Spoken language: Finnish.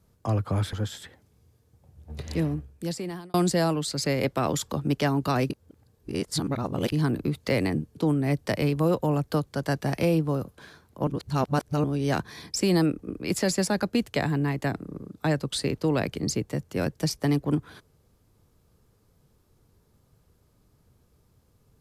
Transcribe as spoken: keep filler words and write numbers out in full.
alkaa se prosessi. Joo, ja siinähän on se alussa se epäusko, mikä on kaikki Samravalle ihan yhteinen tunne, että ei voi olla totta, tätä ei voi olla havaittanut. Ja siinä itse asiassa aika pitkäänhän näitä ajatuksia tuleekin sitten, että, jo, että sitä niin kuin